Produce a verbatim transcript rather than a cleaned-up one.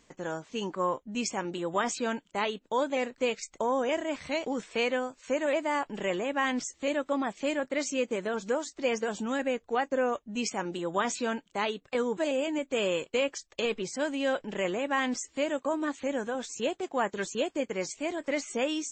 cinco. Disambiguation, type, other, text, org, u cero, cero eda, relevance, cero coma cero tres siete dos dos tres dos nueve cuatro. Disambiguation, type, evnt, text, episodio, relevance, cero coma cero dos siete cuatro siete tres cero tres seis.